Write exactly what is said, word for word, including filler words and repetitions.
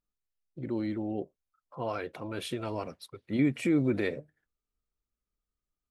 いろいろ、はい、試しながら作って、YouTube で